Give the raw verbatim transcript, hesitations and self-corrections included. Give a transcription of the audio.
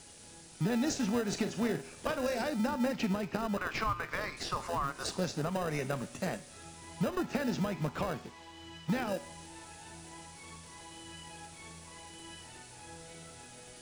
Then this is where this gets weird. By the way, I have not mentioned Mike Tomlin or Sean McVay so far on this list, and I'm already at number ten. Number ten is Mike McCarthy. Now,